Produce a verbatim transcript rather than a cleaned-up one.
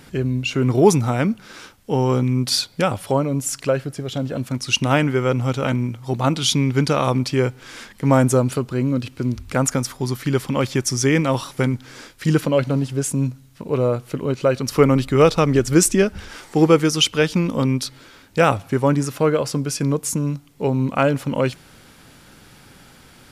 im schönen Rosenheim. Und ja, freuen uns, gleich wird es hier wahrscheinlich anfangen zu schneien. Wir werden heute einen romantischen Winterabend hier gemeinsam verbringen und ich bin ganz, ganz froh, so viele von euch hier zu sehen, auch wenn viele von euch noch nicht wissen oder vielleicht uns vorher noch nicht gehört haben. Jetzt wisst ihr, worüber wir so sprechen und ja, wir wollen diese Folge auch so ein bisschen nutzen, um allen von euch